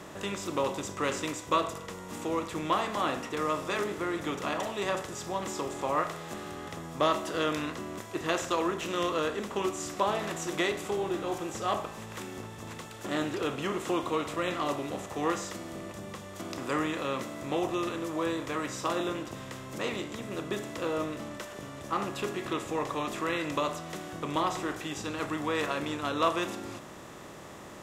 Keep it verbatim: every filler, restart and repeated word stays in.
things about these pressings, but for to my mind they are very very good. I only have this one so far, but um, it has the original uh, impulse spine, it's a gatefold, it opens up, and a beautiful Coltrane album, of course. Very uh, modal in a way, very silent, maybe even a bit um, untypical for Coltrane, but a masterpiece in every way. I mean, I love it.